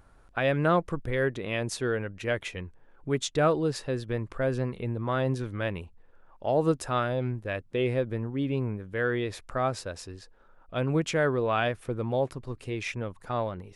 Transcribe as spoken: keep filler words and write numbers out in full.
I am now prepared to answer an objection which doubtless has been present in the minds of many, all the time that they have been reading the various processes on which I rely for the multiplication of colonies.